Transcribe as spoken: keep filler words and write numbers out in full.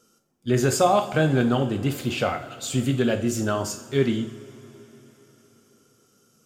Les essors prennent le nom des défricheurs, suivi de la désinence eurie.